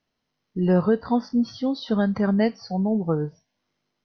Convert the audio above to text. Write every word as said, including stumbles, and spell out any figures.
Les retransmissions sur Internet sont nombreuses.